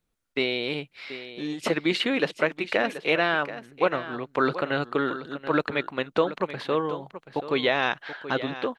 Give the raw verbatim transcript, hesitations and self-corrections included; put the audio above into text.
de el servicio y las prácticas eran, bueno, lo- por lo que, nos- col- por lo que me comentó un profesor un poco ya adulto,